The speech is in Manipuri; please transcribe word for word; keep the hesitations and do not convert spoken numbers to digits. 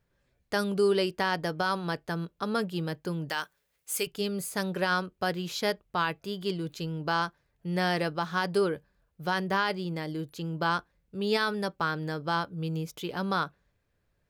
ꯇꯪꯗꯨ ꯂꯩꯇꯥꯗꯕ ꯃꯇꯝ ꯑꯃꯒꯤ ꯃꯇꯨꯡꯗ ꯁꯤꯛꯀꯤꯝ ꯁꯪꯒ꯭ꯔꯥꯝ ꯄꯔꯤꯁꯗ ꯄꯥꯔꯇꯤꯒꯤ ꯂꯨꯆꯤꯡꯕ ꯅꯔ ꯕꯍꯥꯗꯨꯔ ꯚꯥꯟꯗꯥꯔꯤꯅ ꯂꯨꯆꯤꯡꯕ ꯃꯤꯌꯥꯝꯅ ꯄꯥꯝꯅꯕ ꯃꯤꯅꯤꯁꯇ꯭ꯔꯤ ꯑꯃ